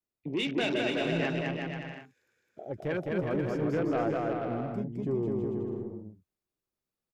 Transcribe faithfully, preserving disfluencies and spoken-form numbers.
Viết là để cho nhanh. Cái đó tôi hỏi luật sư đó là những cái trường